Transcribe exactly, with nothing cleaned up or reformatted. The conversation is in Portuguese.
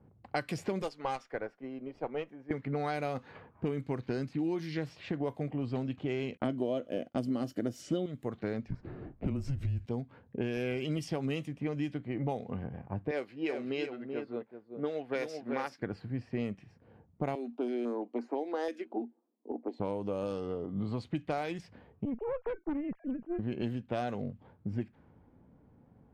a questão das máscaras, que inicialmente diziam que não era tão importante, hoje já se chegou à conclusão de que agora é, as máscaras são importantes, que elas evitam. É, inicialmente tinham dito que, bom, é, até havia o medo de que as, não houvesse, não houvesse máscaras suficientes para o, o pessoal médico, o pessoal da, dos hospitais, então até por isso eles evitaram dizer